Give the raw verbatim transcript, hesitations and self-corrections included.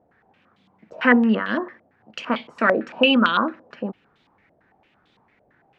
Temya, te, sorry, Tema, Tema,